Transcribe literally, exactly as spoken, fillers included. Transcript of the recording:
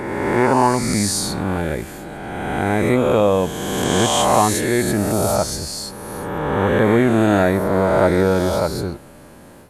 peace in my life. And I think uh, which translates into success. Whatever you do in life, your career, your success,